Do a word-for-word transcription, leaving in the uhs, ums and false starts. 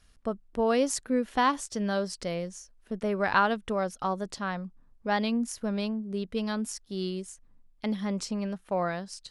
But boys grew fast in those days, for they were out of doors all the time, running, swimming, leaping on skis, and hunting in the forest.